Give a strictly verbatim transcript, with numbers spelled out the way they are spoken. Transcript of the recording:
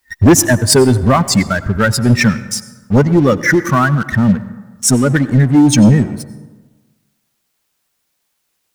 This episode is brought to you by Progressive Insurance. Whether you love true crime or comedy, celebrity interviews or news,